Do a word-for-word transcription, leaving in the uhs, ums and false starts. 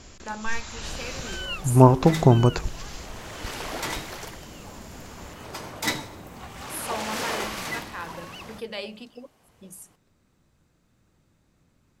da marca Cherry. Mortal Kombat. Só uma parede pra cada. Porque daí o que que eu fiz?